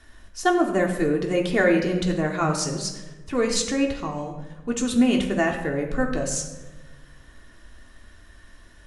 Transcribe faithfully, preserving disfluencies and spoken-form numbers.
Some of their food they carried into their houses through a straight hall which was made for that very purpose.